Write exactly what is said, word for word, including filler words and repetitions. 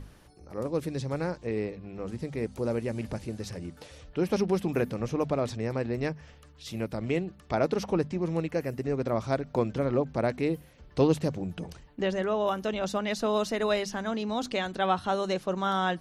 A lo largo del fin de semana eh, nos dicen que puede haber ya mil pacientes allí. Todo esto ha supuesto un reto, no solo para la sanidad madrileña, sino también para otros colectivos, Mónica, que han tenido que trabajar contrarreloj para que todo esté a punto. Desde luego, Antonio, son esos héroes anónimos que han trabajado de forma